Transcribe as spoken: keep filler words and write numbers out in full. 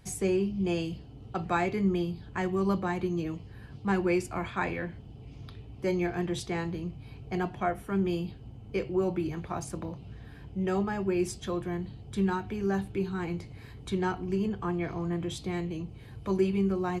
Say nay, abide in me, I will abide in you. My ways are higher than your understanding, and apart from me, it will be impossible. Know my ways, children. Do not be left behind. Do not lean on your own understanding, believing the lies